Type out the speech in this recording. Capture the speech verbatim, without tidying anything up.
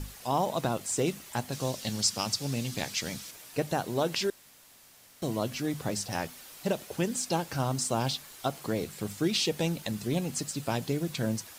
all about safe, ethical, and responsible manufacturing. Get that luxury, the luxury price tag. Hit up quince.com slash upgrade for free shipping and three sixty-five day returns